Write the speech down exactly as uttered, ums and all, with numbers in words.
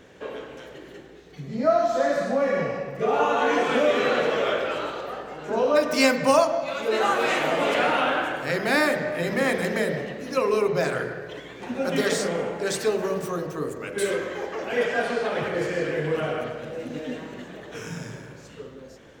Dios es bueno. Todo el tiempo. Amen, amen, amen. You did a little better. But there's, there's still room for improvement.